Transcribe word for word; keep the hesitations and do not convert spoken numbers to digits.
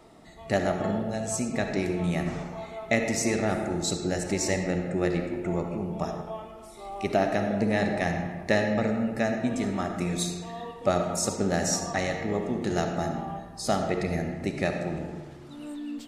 Dalam renungan singkat Dehunian edisi Rabu sebelas Desember dua ribu dua puluh empat, kita akan mendengarkan dan merenungkan Injil Matius bab sebelas ayat dua puluh delapan sampai dengan tiga puluh.